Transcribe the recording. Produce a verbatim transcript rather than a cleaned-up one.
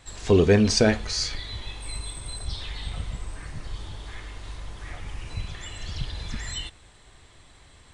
full of insects.